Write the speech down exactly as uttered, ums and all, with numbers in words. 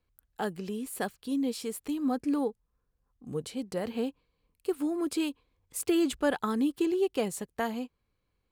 اگلی صف کی نشستیں مت لو۔ مجھے ڈر ہے کہ وہ مجھے اسٹیج پر آنے کے لیے کہہ سکتا ہے۔